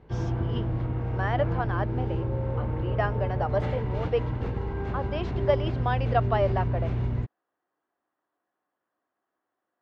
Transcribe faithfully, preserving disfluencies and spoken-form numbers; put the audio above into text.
Marathon ಆದ್ಮೇಲೆ ಆ ಕ್ರೀಡಾಂಗಣದ ಅವಸ್ಥೆ ನೋಡ್ಬೇಕಿತ್ತು. ಅದೆಷ್ಟು ಗಲೀಜ್ ಮಾಡಿದ್ರಪ್ಪ ಎಲ್ಲಾ ಕಡೆ.